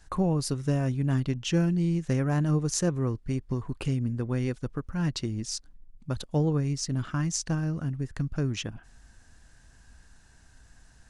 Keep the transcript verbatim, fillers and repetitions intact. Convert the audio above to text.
course of their united journey, they ran over several people who came in the way of the proprieties, but always in a high style and with composure.